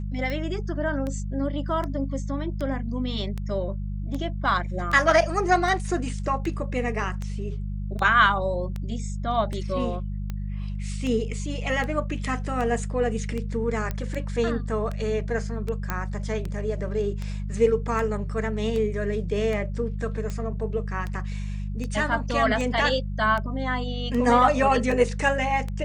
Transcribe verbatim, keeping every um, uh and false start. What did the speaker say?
Me l'avevi detto, però non, non ricordo in questo momento l'argomento. Di che parla? Allora, è un romanzo distopico per ragazzi. Wow, distopico. Sì, sì, sì, l'avevo pitchato alla scuola di scrittura che frequento, ah. eh, però sono bloccata. Cioè, in teoria dovrei svilupparlo ancora meglio, le idee e tutto, però sono un po' bloccata. Diciamo hai fatto che la ambienta... scaletta? Come hai... Come no, io odio le scalette,